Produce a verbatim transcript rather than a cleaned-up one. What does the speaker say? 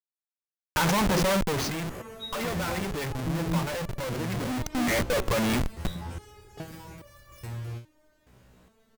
از آن پسر پرسید آیا برای بهبودی خواهرت حاضری به اقدام کنی؟